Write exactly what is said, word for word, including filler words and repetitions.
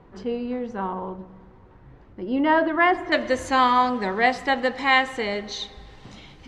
two years old. But you know the rest of the song, the rest of the passage.